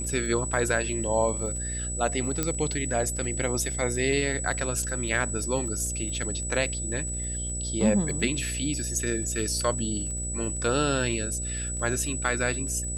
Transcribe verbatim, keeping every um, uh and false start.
você vê uma paisagem nova. Lá tem muitas oportunidades também para você fazer aquelas caminhadas longas, que a gente chama de trekking, né? Que é uhum. bem difícil, assim, você, você sobe montanhas, mas assim, paisagens